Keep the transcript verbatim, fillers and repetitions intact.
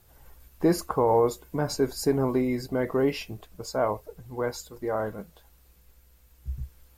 This caused massive Sinhalese migration to the south and west of the island.